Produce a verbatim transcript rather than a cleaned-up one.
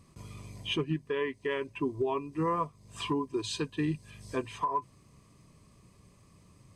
So he began to wander through the city and found